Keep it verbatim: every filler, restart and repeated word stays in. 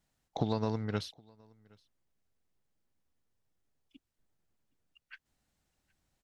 Kullanalım biraz.